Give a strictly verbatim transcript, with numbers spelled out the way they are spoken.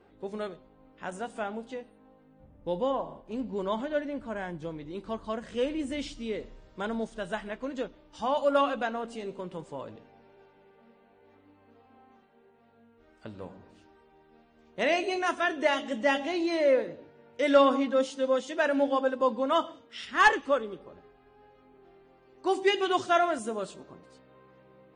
گفت اونا حضرت فرمود که بابا این گناه دارید این کار انجام میدید، این کار کار خیلی زشتیه، منو مفتضح نکنید. هؤلاء بناتی ان کنتم فاعلین. الله. یعنی اگه یک نفر دغدغه الهی داشته باشه برای مقابله با گناه هر کاری میکنه. گفت بیاید با دخترام ازدواج بکنید.